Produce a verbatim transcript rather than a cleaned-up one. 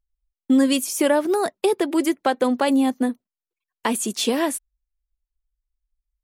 Но ведь все равно это будет потом понятно. А сейчас